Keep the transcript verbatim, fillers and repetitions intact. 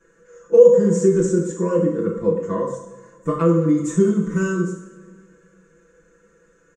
Or consider subscribing to the podcast for only two pounds